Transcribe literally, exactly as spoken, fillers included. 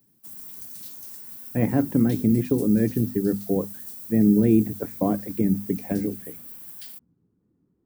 They have to make initial emergency report, then lead the fight against the casualty.